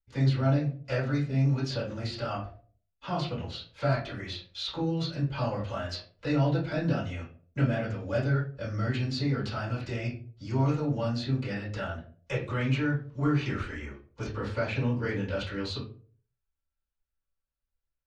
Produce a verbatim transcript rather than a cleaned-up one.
things running, everything would suddenly stop. Hospitals, factories, schools, and power plants, they all depend on you. No matter the weather, emergency, or time of day, you're the ones who get it done. At Grainger, we're here for you with professional-grade industrial support.